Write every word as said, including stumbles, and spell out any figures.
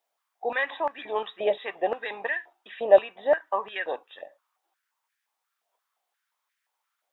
Comença el dilluns dia set de novembre i finalitza el dia dotze.